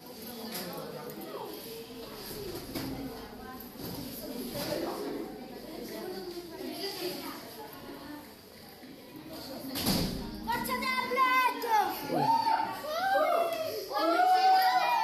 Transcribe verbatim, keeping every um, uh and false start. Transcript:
Forza tablet!